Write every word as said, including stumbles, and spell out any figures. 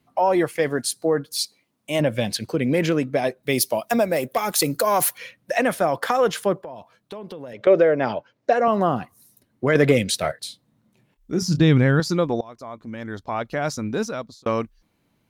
all your favorite sports and events, including Major League ba- Baseball, M M A, boxing, golf, the N F L, college football. Don't delay. Go there now. Bet online, where the game starts. This is David Harrison of the Locked On Commanders podcast, and this episode